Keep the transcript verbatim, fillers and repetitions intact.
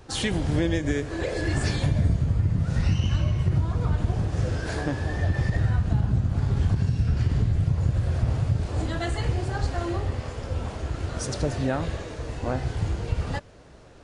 Je suis, vous pouvez m'aider. C'est bien passé le concert, je t'ai un mot ? Ça se passe bien, ouais.